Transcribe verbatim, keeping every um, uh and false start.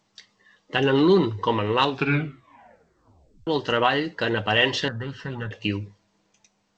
Tant en l'un com en l'altre, diu el treball que en aparença deixa inactiu.